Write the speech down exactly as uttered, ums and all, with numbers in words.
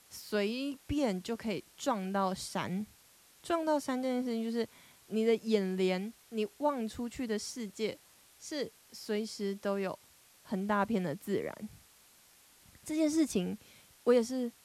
随便就可以撞到山。撞到山这件事情，就是你的眼帘，你望出去的世界是随时都有很大片的自然。这件事情我也是